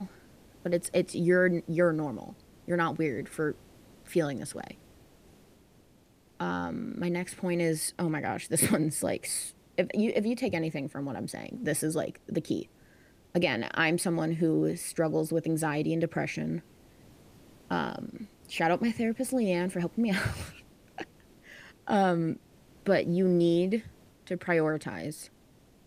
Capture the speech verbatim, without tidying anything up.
but it's it's you're you're normal. You're not weird for feeling this way. Um, my next point is, oh my gosh, this one's like, if you if you take anything from what I'm saying, this is like the key. Again, I'm someone who struggles with anxiety and depression. Um, shout out my therapist, Leanne, for helping me out. um, but you need to prioritize